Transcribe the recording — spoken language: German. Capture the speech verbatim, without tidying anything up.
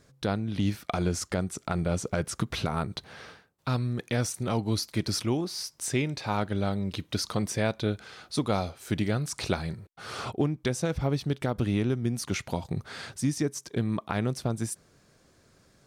dann lief alles ganz anders als geplant. Am ersten August geht es los, zehn Tage lang gibt es Konzerte, sogar für die ganz Kleinen. Und deshalb habe ich mit Gabriele Minz gesprochen. Sie ist jetzt im einundzwanzigsten